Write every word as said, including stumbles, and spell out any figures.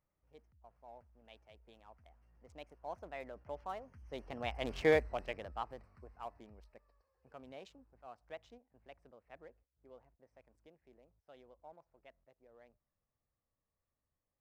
hit or fall you may take being out there. This makes it also very low profile, so you can wear any shirt or jacket above it without being restricted. In combination with our stretchy and flexible fabric, you will have the second skin feeling, so you will almost forget that you're wearing